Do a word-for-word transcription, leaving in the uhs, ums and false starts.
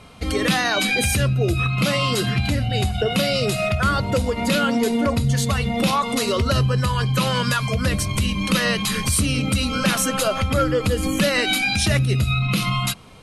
Get out, it's simple, plain, give me the lean. I'll throw it down your throat just like Barkley or Lebanon Dawn, Malcolm X, Deep Thread, C D Massacre, Murderous Fed. Check it.